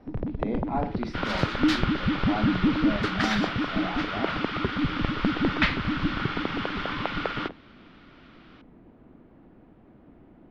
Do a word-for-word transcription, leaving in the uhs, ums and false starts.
e altri storici quali José Nana Saraya,